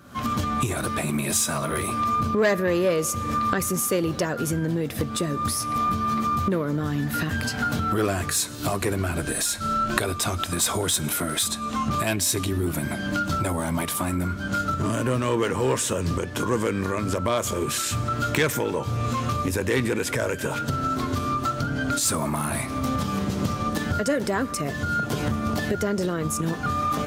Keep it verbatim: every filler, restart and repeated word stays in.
He ought to pay me a salary. Wherever he is, I sincerely doubt he's in the mood for jokes. Nor am I, in fact. Relax. I'll get him out of this. Gotta talk to this Whoreson first. And Siggy Reuven. Know where I might find them? I don't know about Whoreson, but Reuven runs a bathhouse. Careful, though. He's a dangerous character. So am I. I don't doubt it. But Dandelion's not.